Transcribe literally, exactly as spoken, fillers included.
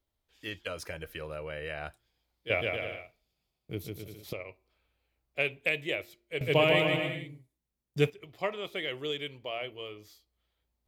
It does kind of feel that way, yeah. Yeah, yeah, yeah. yeah. It's, it's, it's, so, and and yes, and, and buying the part of the thing I really didn't buy was